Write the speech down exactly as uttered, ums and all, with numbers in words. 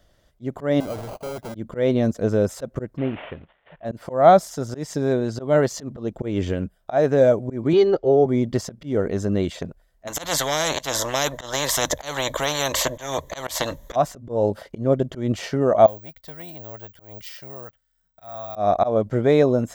Ukraine or the Ukrainians as a separate nation. And for us, this is a very simple equation. Either we win or we disappear as a nation. And that is why it is my belief that every Ukrainian should do everything possible in order to ensure our victory, in order to ensure uh, our prevalence